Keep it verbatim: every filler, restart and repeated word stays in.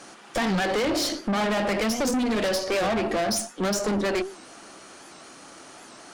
Tanmateix, malgrat aquestes millores teòriques, les contradiccions